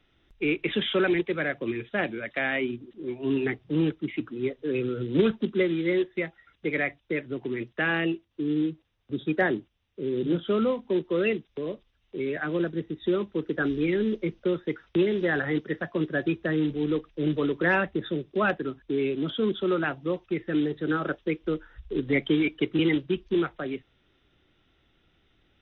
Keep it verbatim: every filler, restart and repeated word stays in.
Eh, eso es solamente para comenzar. Acá hay una, una eh, múltiple evidencia de carácter documental y digital. Eh, no solo con Codelco, eh, hago la precisión porque también esto se extiende a las empresas contratistas involucradas, que son cuatro, que no son solo las dos que se han mencionado respecto de aquellas que tienen víctimas fallecidas.